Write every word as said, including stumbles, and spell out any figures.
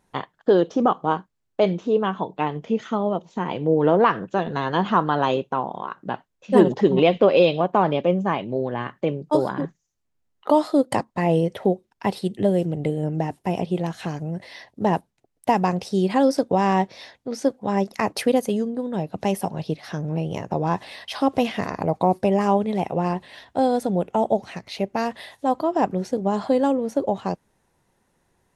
อ่ะคือที่บอกว่าเป็นที่มาของการที่เข้าแบบสายมูแล้วหลังจากนั้นนะทำอะไรต่ออ่ะแบบถึงถึงหลังจากนั้นเรียกตัวเองว่าตอนเนี้ยเป็นสายมูละเต็มตัวก็คือก็คือกลับไปทุกอาทิตย์เลยเหมือนเดิมแบบไปอาทิตย์ละครั้งแบบแต่บางทีถ้ารู้สึกว่ารู้สึกว่าอาจชีวิตอาจจะยุ่งยุ่งหน่อยก็ไปสองอาทิตย์ครั้งอะไรเงี้ยแต่ว่าชอบไปหาแล้วก็ไปเล่านี่แหละว่าเออสมมติเราอกหักใช่ปะเราก็แบบรู้สึกว่าเฮ้ยเรารู้สึกอกหัก